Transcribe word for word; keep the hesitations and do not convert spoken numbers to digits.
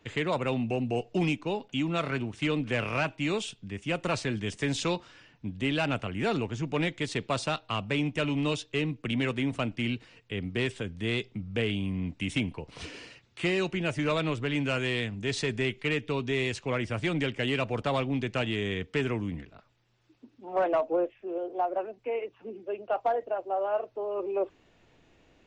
Habrá un bombo único y una reducción de ratios, decía, tras el descenso de la natalidad, lo que supone que se pasa a veinte alumnos en primero de infantil en vez de veinticinco. ¿Qué opina Ciudadanos, Belinda, de, de ese decreto de escolarización del que ayer aportaba algún detalle Pedro Uruñuela? Bueno, pues la verdad es que soy incapaz de trasladar todos los